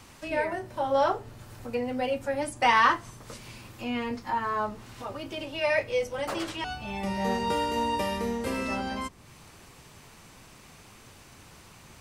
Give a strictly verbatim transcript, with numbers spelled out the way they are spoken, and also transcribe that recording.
We are with Polo. We're getting him ready for his bath. And um, what we did here is one of the things you have, and um,